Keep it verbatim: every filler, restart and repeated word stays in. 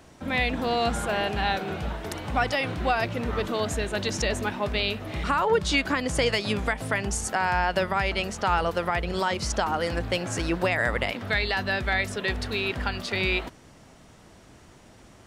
My own horse, and um, but I don't work in, with horses, I just do it as my hobby. How would you kind of say that you reference uh, the riding style or the riding lifestyle in the things that you wear every day? Very leather, very sort of tweed country.